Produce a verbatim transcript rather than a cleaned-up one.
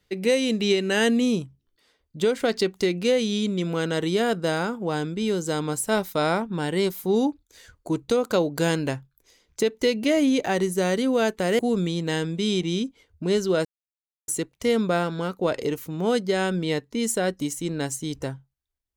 Cheptegei ndiye nani? Joshua Cheptegei ni mwanariadha wa mbio za masafa marefu kutoka Uganda. Cheptegei alizaliwa tarehe kumi na mbili mwezi wa Septemba mwaka wa elfu moja mia tisa tisini na sita.